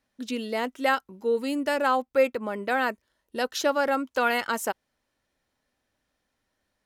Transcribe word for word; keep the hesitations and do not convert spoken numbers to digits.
जिल्ल्यांतल्या गोविंदरावपेट मंडळांत लक्षवरम तळें आसा.